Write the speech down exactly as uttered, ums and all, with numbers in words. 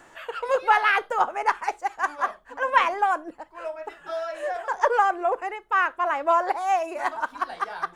มึงบาลานตัวไม่ได้ใช่ไหมแล้วแหวนหล่นกูลงไปในเอ้ยหล่นลงไปในปากปลาไหลบอลเล่ต้องคิดหลายอย่าง